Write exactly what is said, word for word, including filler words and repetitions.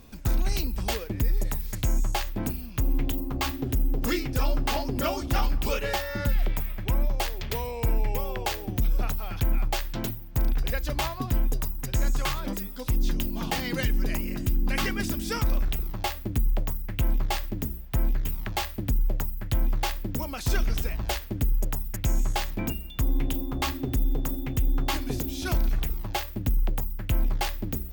Clean pudding. We don't want no young pudding. Whoa, whoa, whoa. Is that your mama? Is that your auntie? Go get your mama. I ain't ready for that yet. Now give me some sugar. Where my sugar's at? Give me some sugar.